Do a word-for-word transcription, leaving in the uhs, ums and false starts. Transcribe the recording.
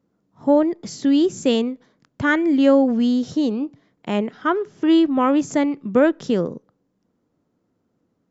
Hon Sui Sen, Tan Leo Wee Hin and Humphrey Morrison Burkill